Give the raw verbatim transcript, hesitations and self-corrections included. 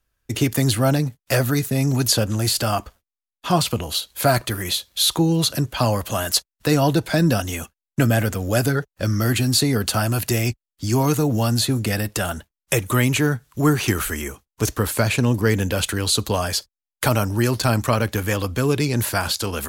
To keep things running, everything would suddenly stop. Hospitals, factories, schools, and power plants, they all depend on you. No matter the weather, emergency, or time of day, you're the ones who get it done. At Grainger, we're here for you with professional-grade industrial supplies. Count on real-time product availability and fast delivery.